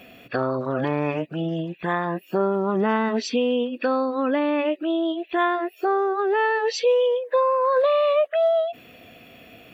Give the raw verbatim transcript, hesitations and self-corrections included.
ドレミファソラシドレミファソラシドレミ